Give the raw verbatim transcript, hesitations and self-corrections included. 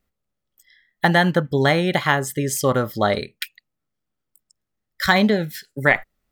And then the blade has these sort of like kind of